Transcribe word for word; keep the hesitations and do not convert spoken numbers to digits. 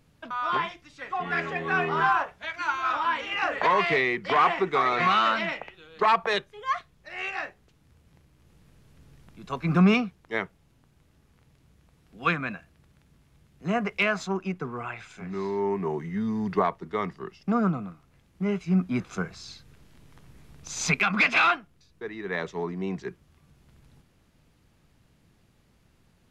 Okay, drop the gun. Come on. Drop it. You talking to me? Yeah. Wait a minute. Let the asshole eat the rice first. No, no, you drop the gun first. No, no, no, no. Let him eat first. Sick up, get on! Better eat it, asshole. He means it.